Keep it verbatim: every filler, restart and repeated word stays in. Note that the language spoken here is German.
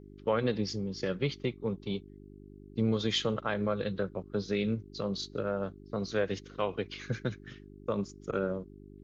Freunde, die sind mir sehr wichtig und die, die muss ich schon einmal in der Woche sehen, sonst, äh, sonst werde ich traurig. Sonst, äh,